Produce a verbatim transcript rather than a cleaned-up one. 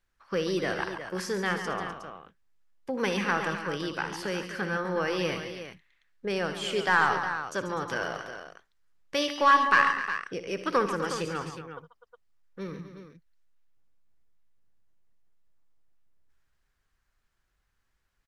回忆的啦，不是那种不美好的回忆吧，所以可能我也没有去到这么的悲观吧，也也不懂怎么形容。嗯嗯。